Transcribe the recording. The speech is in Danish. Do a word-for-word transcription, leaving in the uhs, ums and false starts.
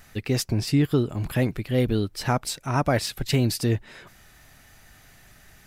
gæsten Sigrid omkring begrebet tabt arbejdsfortjeneste